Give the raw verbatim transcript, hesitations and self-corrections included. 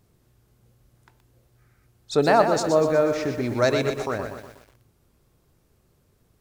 So now this logo should be ready to print.